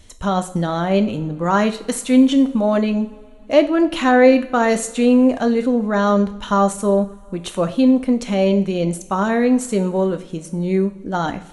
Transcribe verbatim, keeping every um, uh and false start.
Past nine in the bright, astringent morning, Edwin carried by a string a little round parcel which for him contained the inspiring symbol of his new life.